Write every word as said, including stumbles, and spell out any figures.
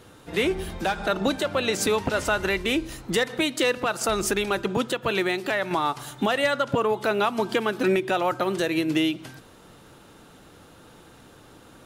Doctor Buchepalli Sivaprasad Reddy, ZP chairperson శ్రీమతి బుచ్చపల్లి వెంకయ్యమ్మ మర్యాదపూర్వకంగా ముఖ్యమంత్రిని కలవటం జరిగింది.